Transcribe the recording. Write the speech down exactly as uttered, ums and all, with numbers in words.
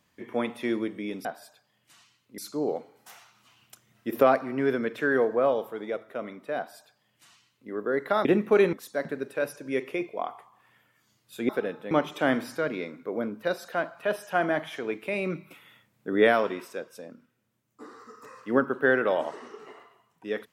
Point two would be incest. Your school. You thought you knew the material well for the upcoming test. You were very confident. You didn't put in expected the test to be a cakewalk. So you were confident, much time studying. But when test, test time actually came, the reality sets in. You weren't prepared at all. The